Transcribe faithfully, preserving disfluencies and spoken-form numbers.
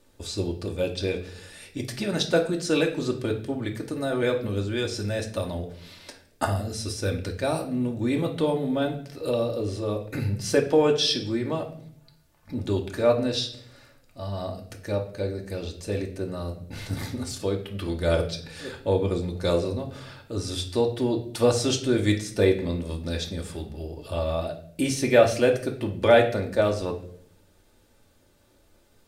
в събота вечер. И такива неща, които са леко за пред публиката, най-вероятно, разбира се, не е станало а, съвсем така, но го има този момент, а, за все повече ще го има да откраднеш а, така, как да кажа, целите на, на своето другарче, образно казано, защото това също е вид стейтмент в днешния футбол. А, и сега, след като Брайтън казват